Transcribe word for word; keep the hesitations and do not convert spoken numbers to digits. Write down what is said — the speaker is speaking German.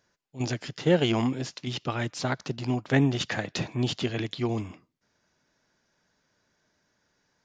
Unser Kriterium ist, wie ich bereits sagte, die Notwendigkeit, nicht die Religion.